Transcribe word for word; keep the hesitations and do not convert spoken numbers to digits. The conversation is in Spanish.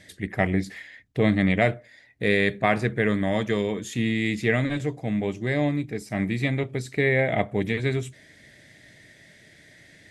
explicarles todo en general. Eh, parce, pero no, yo, si hicieron eso con vos, weón, y te están diciendo pues que apoyes esos